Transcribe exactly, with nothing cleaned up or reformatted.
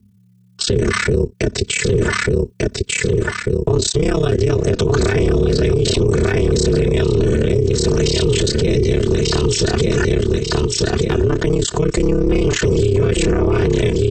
Совершил это совершил это совершил. Он смело одел эту крайне независимую, крайне современную несовременческие одежды, концертные одежды, концерты. Однако нисколько не уменьшил ее очарование,